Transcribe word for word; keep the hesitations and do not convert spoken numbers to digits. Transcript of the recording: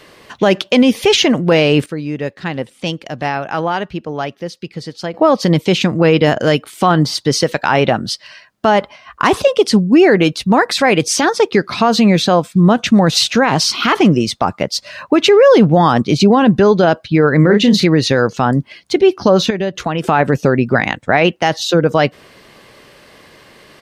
Like an efficient way for you to kind of think about, a lot of people like this because it's like, well, it's an efficient way to like fund specific items. But I think it's weird. It's Mark's right. It sounds like you're causing yourself much more stress having these buckets. What you really want is you want to build up your emergency reserve fund to be closer to twenty-five or thirty grand, right? That's sort of like